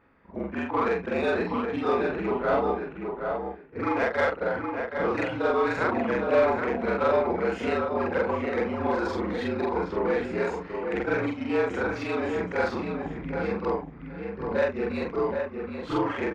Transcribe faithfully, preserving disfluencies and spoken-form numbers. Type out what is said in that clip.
Un pico de entrega de distinto del Río Bravo, del Río Bravo. En una carta, en una carta, los legisladores argumentaron que el tratado comercial cuenta con mecanismos de solución de controversias que permitirían sanciones en caso de incumplimiento. El planteamiento surge